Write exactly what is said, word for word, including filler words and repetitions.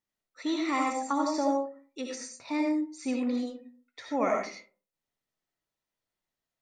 He has also extensively toured.